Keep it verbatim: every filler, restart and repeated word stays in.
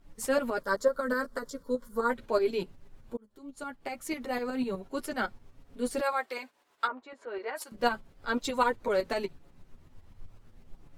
Sir वताच्या कडार ताची खूब वाट पळयली पूण तुमचो टॅक्सी ड्रायव्हर येवंकूच ना. दुसऱ्या वाटेन आमचीं सोयऱ्यां सुद्दां आमची वाट पळयतालीं.